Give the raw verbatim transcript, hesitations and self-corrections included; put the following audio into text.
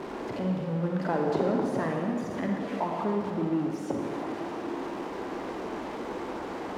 in human culture, science, and occult beliefs.